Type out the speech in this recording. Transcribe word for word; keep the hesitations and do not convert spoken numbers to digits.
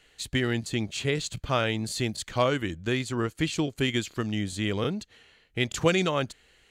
experiencing chest pain since COVID. These are official figures from New Zealand. In twenty nineteen,